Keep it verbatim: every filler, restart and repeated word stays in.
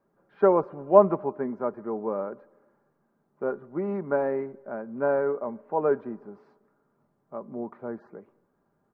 Show us wonderful things out of your word, that we may uh, know and follow Jesus uh, more closely.